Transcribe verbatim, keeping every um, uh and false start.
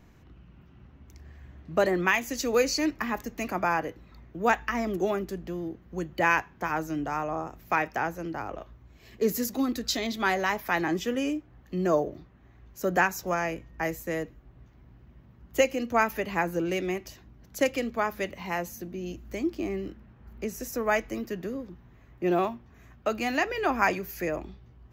But in my situation, I have to think about it. What I am going to do with that one thousand dollars, five thousand dollars. Is this going to change my life financially? No. So that's why I said taking profit has a limit. Taking profit has to be thinking, is this the right thing to do? You know? Again, let me know how you feel.